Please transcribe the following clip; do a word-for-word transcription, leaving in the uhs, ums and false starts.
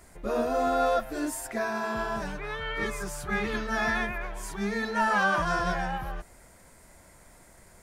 Above the sky, it's a sweet life, sweet life.